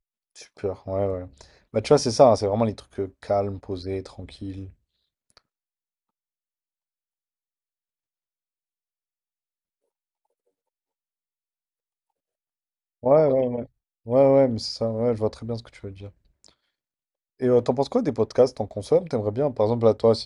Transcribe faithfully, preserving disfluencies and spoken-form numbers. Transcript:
Super, ouais, ouais. Bah, tu vois, c'est ça, hein, c'est vraiment les trucs euh, calmes, posés, tranquilles. Ouais, ouais, ouais. Ouais, ouais, mais c'est ça, ouais, je vois très bien ce que tu veux dire. Et euh, t'en penses quoi des podcasts? T'en consommes? T'aimerais bien, par exemple, là, toi,